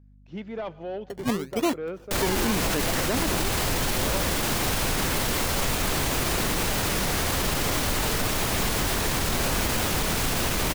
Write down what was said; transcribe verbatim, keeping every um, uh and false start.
reviravolta depois da França.